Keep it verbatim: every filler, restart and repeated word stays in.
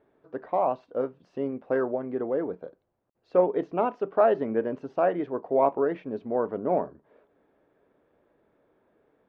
the cost of seeing player one get away with it. So it's not surprising that in societies where cooperation is more of a norm,